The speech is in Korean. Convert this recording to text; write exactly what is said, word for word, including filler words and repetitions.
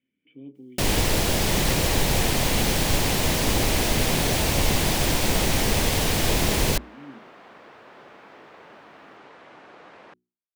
좋아 보이지.